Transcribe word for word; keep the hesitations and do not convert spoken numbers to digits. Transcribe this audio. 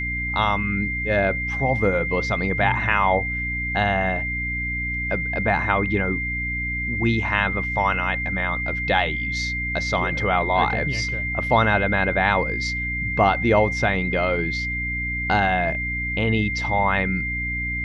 um, uh, proverb or something about how uh, about how you know we have a finite amount of days assigned yeah, to our lives, okay, yeah, okay. a finite amount of hours. But the old saying goes, uh, any time